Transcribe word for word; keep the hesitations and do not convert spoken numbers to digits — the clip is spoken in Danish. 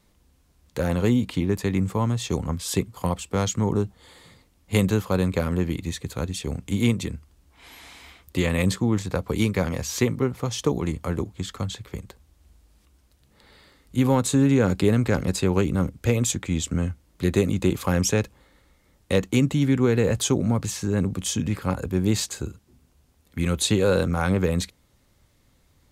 Der er en rig kilde til information om sind-krop-spørgsmålet, hentet fra den gamle vediske tradition i Indien. Det er en anskuelse, der på en gang er simpel, forståelig og logisk konsekvent. I vores tidligere gennemgang af teorien om panpsykisme blev den idé fremsat, at individuelle atomer besidder en ubetydelig grad af bevidsthed. Vi noterede, at mange vanskeligheder